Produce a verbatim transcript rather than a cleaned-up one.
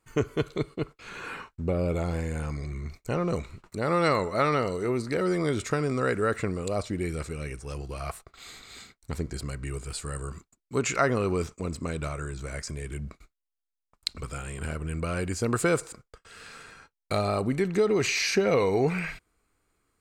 But I um I don't know. I don't know. I don't know. It was everything was trending in the right direction, but the last few days I feel like it's leveled off. I think this might be with us forever, which I can live with once my daughter is vaccinated. But that ain't happening by December fifth. Uh, we did go to a show.